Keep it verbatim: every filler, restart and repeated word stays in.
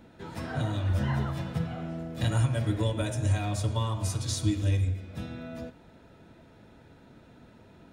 Um, and I remember going back to the house. Her mom was such a sweet lady.